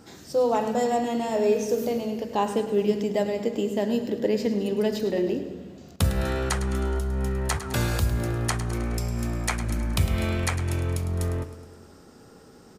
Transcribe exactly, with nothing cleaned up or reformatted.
So one by one అయినా వేస్తుంటే నేను ఇంకా కాసేపు వీడియో తీద్దామని అయితే తీసాను. ఈ ప్రిపరేషన్ మీరు కూడా చూడండి.